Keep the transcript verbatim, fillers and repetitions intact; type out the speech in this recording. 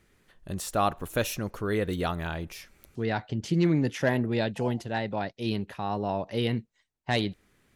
and start a professional career at a young age. We are continuing the trend. We are joined today by Ian Carlisle. Ian, how you